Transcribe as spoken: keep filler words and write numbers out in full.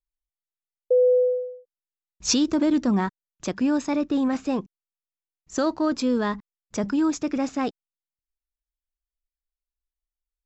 シートベルトが着用されていません。走行中は着用してください。